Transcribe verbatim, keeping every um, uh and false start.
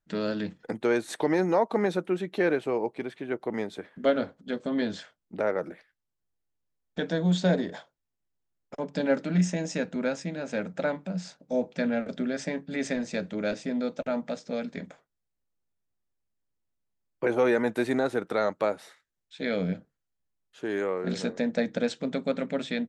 Tú dale. Entonces, comienza, no, comienza tú si quieres o, o quieres que yo comience. Bueno, yo comienzo. Dágale. ¿Qué te gustaría? ¿Obtener tu licenciatura sin hacer trampas o obtener tu licen- licenciatura haciendo trampas todo el tiempo? Pues obviamente sin hacer trampas. Sí, obvio. Sí, El obvio. setenta y tres punto cuatro por ciento